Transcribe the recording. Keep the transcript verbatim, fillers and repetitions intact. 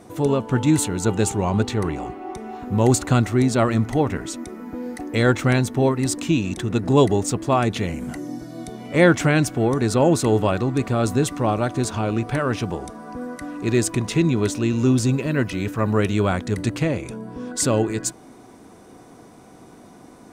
full of producers of this raw material. Most countries are importers. Air transport is key to the global supply chain. Air transport is also vital because this product is highly perishable. It is continuously losing energy from radioactive decay, so it's